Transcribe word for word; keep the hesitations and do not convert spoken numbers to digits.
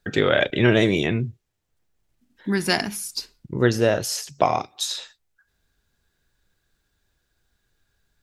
do it. You know what I mean? Resist. Resist bots.